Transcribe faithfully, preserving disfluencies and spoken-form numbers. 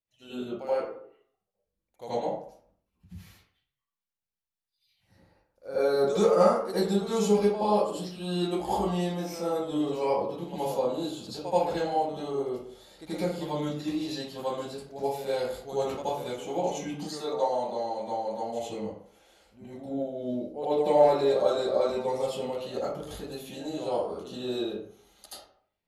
de, de Comment euh, De un, et de deux, j'aurais pas. Je suis le premier médecin de, genre, de toute ma famille. Je sais pas vraiment de quelqu'un qui va me diriger, qui va me dire quoi faire, quoi ne pas faire. Tu vois, je suis tout seul dans, dans, dans, dans mon chemin. Du coup, autant aller, aller, aller dans un chemin qui est à peu près défini, genre qui est